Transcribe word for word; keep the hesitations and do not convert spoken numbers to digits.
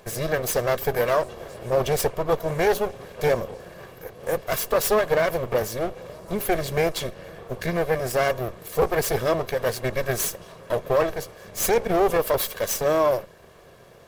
Brasília, no Senado Federal, uma audiência pública com o mesmo tema. A situação é grave no Brasil. Infelizmente, o crime organizado foi para esse ramo que é das bebidas alcoólicas. Sempre houve a falsificação,